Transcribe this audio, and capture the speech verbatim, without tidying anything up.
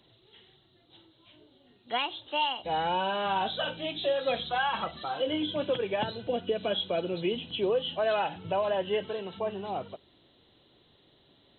Gostei. Ah, sabia que você ia gostar, rapaz. Elis, muito obrigado por ter participado no vídeo de hoje. Olha lá, dá uma olhadinha. Peraí, não pode não, rapaz.